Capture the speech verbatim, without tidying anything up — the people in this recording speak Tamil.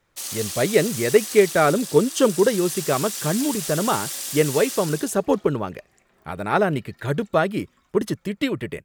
என் பையன் எதைக் கேட்டாலும் கொஞ்சம் கூட யோசிக்காம கண்மூடித்தனமா என் வொய்ஃப் அவனுக்கு சப்போர்ட் பண்ணுவாங்க, அதனால அன்னிக்கு கடுப்பாகி புடிச்சு திட்டி விட்டுட்டேன்.